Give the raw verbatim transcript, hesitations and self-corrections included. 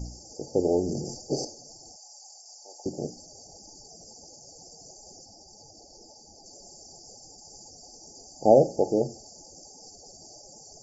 Ça serait drôle. Mais... Écoutons. Ah ouais, pourquoi ?